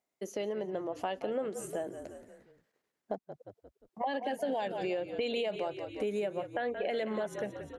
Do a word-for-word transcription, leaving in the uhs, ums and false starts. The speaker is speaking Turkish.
Söylemedin ama farkında mısın? Markası var diyor. Deliye bak. Deliye bak. Sanki Elon Musk'ın